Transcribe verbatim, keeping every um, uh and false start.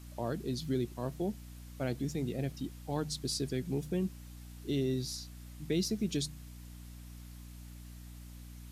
art is really powerful, but I do think the N F T art specific movement is basically just